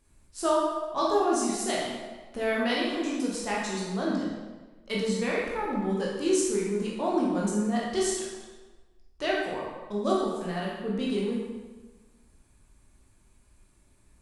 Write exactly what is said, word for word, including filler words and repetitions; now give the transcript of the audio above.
So, although as you say, there are many hundreds of statues in London, it is very probable that these three were the only ones in that district. Therefore, a local fanatic would begin with